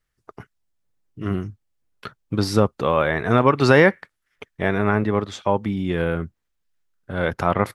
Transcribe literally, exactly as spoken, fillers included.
امم. بالظبط اه، يعني انا برضو زيك. يعني انا عندي برضو صحابي، آه، آه، اتعرفت